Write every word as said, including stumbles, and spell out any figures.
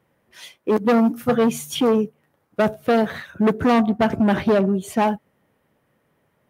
Et donc, Forestier va faire le plan du parc Maria Luisa